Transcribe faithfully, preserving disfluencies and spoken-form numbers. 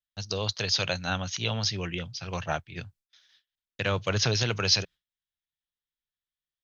unas dos, tres horas nada más íbamos y volvíamos, algo rápido. Pero por eso a veces los profesores